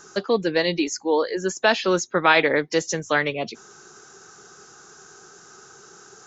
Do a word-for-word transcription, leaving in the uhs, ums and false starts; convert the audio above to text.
Biblical Divinity School is a specialist provider of distance learning education.